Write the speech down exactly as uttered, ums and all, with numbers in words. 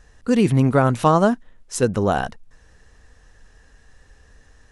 "Good evening, grandfather," said the lad.